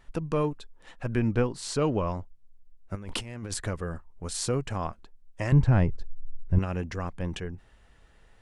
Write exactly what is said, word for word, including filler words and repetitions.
The boat had been built so well, and the canvas cover was so taut and tight that not a drop entered.